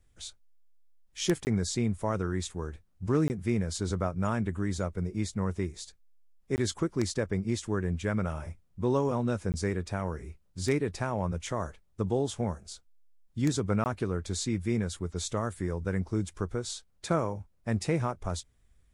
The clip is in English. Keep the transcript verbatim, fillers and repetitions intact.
Shifting the scene farther eastward, brilliant Venus is about nine degrees up in the east-northeast. It is quickly stepping eastward in Gemini, below Elnath and Zeta Tauri, Zeta Tau on the chart, the bull's horns. Use a binocular to see Venus with the star field that includes Puppis, Tau, and Tehat Pas.